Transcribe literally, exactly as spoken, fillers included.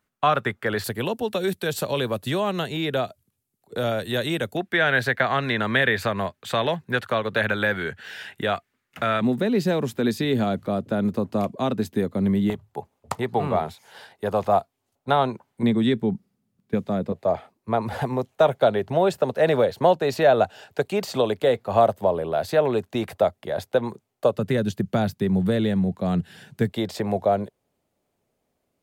artikkelissakin. Lopulta yhtiössä olivat Joanna Iida äh, ja Iida Kupiainen sekä Anniina Merisalo, jotka alkoi tehdä levyä. Ja äh, mun veli seurusteli siihen aikaan tämän tota, artisti, joka on nimi Jippu. Jipun mm. kanssa. Ja tota, nämä on niinku Jipu jotain tota... Mä, mä, mä tarkkaan niitä muista, mutta anyways, me oltiin siellä, The Kidsillä oli keikka Hartwallilla ja siellä oli TikTokia. Sitten tota, tietysti päästiin mun veljen mukaan, The Kidsin mukaan